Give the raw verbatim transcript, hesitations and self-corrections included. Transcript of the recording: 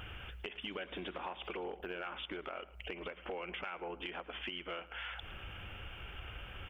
If you went into the hospital, did it ask you about things like foreign travel? Do you have a fever?